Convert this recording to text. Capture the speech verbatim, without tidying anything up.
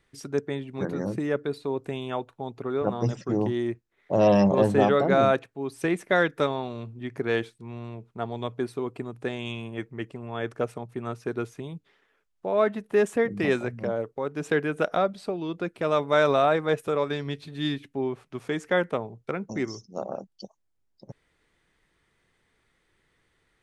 Isso depende tá muito ligado? se a pessoa tem autocontrole ou Da não, né? perfil. Porque É, você jogar, exatamente. tipo, seis cartão de crédito num- na mão de uma pessoa que não tem meio que uma educação financeira assim, pode ter certeza, Exatamente. cara. Pode ter certeza absoluta que ela vai lá e vai estourar o limite de, tipo, do fez cartão. Tranquilo. Exato.